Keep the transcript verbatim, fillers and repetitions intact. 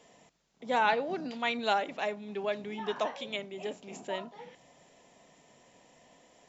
Yeah, I won't mind lah if I'm the one doing the talking and they just listen.